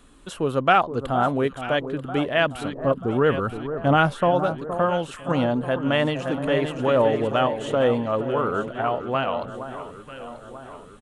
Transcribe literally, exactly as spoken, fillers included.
This was about the time we expected to be absent up the river, and I saw that the Colonel's friend had managed the case well without saying a word out loud.